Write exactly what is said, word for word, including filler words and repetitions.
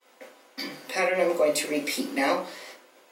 pattern I'm going to repeat now.